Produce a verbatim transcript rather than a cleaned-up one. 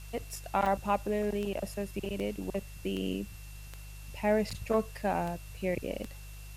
are popularly associated with the Perestroika period.